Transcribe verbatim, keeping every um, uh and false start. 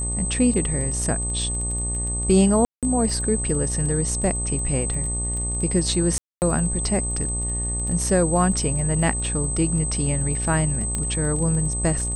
and treated her as such, being all the more scrupulous in the respect he paid her, because she was so unprotected, and so wanting in the natural dignity and refinement which are a woman's best